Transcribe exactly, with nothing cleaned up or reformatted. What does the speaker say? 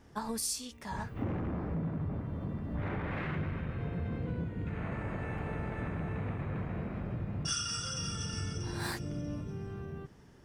欲しいか？